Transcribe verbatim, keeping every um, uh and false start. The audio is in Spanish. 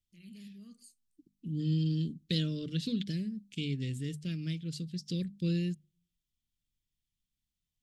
Mm, pero resulta que desde esta Microsoft Store puedes